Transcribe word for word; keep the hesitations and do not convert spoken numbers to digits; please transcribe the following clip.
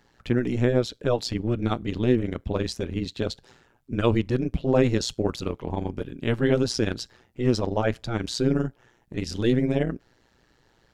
opportunity he has, else he would not be leaving a place that he's just, no, he didn't play his sports at Oklahoma, but in every other sense, he is a lifetime Sooner, and he's leaving there.